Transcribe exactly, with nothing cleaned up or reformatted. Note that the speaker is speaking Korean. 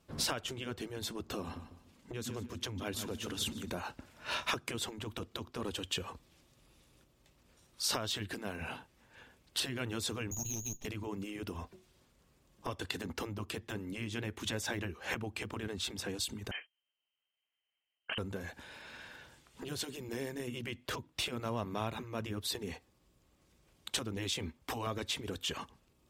사춘기가 되면서부터 녀석은 부쩍 말수가 줄었습니다. 학교 성적도 떡 떨어졌죠. 사실 그날 제가 녀석을 무기하게 데리고 온 이유도 어떻게든 돈독했던 예전의 부자 사이를 회복해보려는 심사였습니다. 그런데 녀석이 내내 입이 툭 튀어나와 말 한마디 없으니 저도 내심 부하가 치밀었죠.